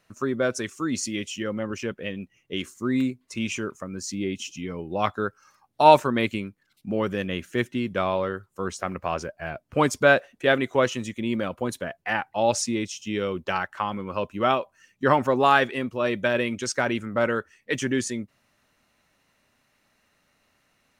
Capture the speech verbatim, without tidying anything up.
free bets, a free C H G O membership, and a free t-shirt from the C H G O locker, all for making more than a fifty dollars first-time deposit at PointsBet. If you have any questions, you can email pointsbet at all c h g o dot com and we'll help you out. You're home for live in-play betting. Just got even better. Introducing